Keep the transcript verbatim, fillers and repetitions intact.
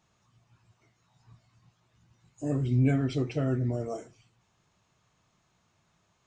I was never so tired in my life.